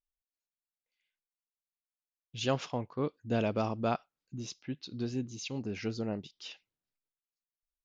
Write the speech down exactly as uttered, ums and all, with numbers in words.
Gianfranco Dalla Barba dispute deux éditions des Jeux olympiques.